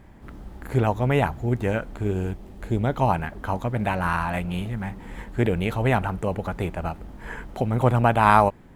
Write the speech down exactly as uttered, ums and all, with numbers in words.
คือเราก็ไม่อยากพูดเยอะคือคือเมื่อก่อนอ่ะเขาก็เป็นดาราอะไรอย่างงี้ใช่ไหมคือเดี๋ยวนี้เขาพยายามทำตัวปกติแต่แบบผมเป็นคนธรรมดา